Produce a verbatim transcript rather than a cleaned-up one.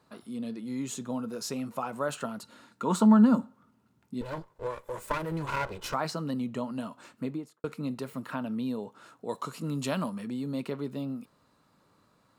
you know, that you're used to going to the same five restaurants. Go somewhere new, you know, or, or find a new hobby. Try something you don't know. Maybe it's cooking a different kind of meal or cooking in general. Maybe you make everything